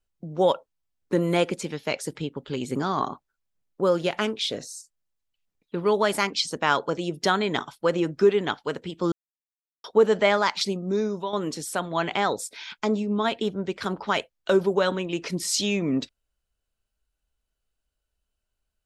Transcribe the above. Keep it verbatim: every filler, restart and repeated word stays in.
what the negative effects of people pleasing are. Well, you're anxious. You're always anxious about whether you've done enough, whether you're good enough, whether people, whether they'll actually move on to someone else. And you might even become quite overwhelmingly consumed.